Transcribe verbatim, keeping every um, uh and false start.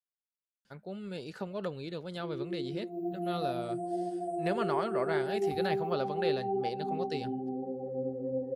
Anh cũng mỹ không có đồng ý được với nhau về vấn đề gì hết. Đâm ra là nếu mà nói rõ ràng ấy thì cái này không phải là vấn đề là mẹ nó không có tiền.